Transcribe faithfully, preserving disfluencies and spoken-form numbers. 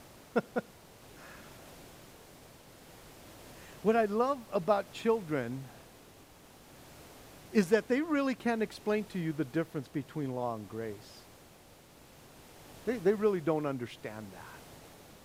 What I love about children is that they really can't explain to you the difference between law and grace. They, they really don't understand that.